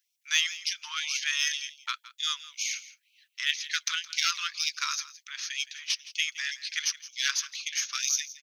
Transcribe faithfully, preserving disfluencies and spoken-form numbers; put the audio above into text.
Nenhum de nós vê ele há anos. Ele fica trancado naquela casa com o prefeito, a gente não tem ideia do que eles conversam, o que eles fazem.